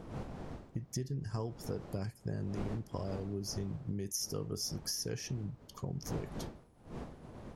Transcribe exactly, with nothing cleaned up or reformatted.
It didn't help that back then the Empire was in midst of a succession conflict.